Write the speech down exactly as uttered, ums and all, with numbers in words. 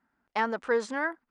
And the prisoner?